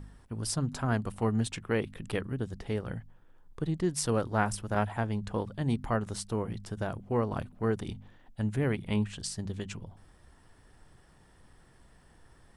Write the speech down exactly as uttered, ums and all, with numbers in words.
It was some time before Mister Grey could get rid of the tailor, but he did so at last without having told any part of the story to that warlike, worthy, and very anxious individual.